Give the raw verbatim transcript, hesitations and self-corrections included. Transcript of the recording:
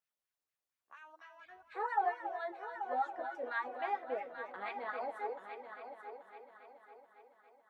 Hello everyone, welcome to my family. I'm Allison. I'm Allison.